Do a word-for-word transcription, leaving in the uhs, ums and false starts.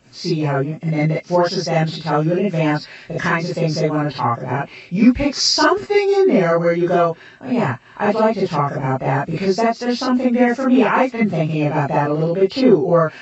see how you, and then it forces them to tell you in advance the kinds of things they want to talk about. You pick something in there where you go, oh yeah, I'd like to talk about that because that's there's something there for me. I've been thinking about that a little bit too. Or